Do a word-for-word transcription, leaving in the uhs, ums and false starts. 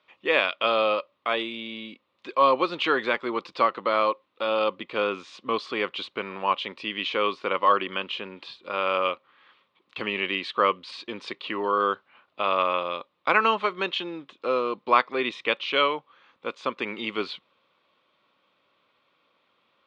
Yeah, uh, I uh, wasn't sure exactly what to talk about uh, because mostly I've just been watching T V shows that I've already mentioned. Uh, Community, Scrubs, Insecure. Uh, I don't know if I've mentioned uh, Black Lady Sketch Show. That's something Eva's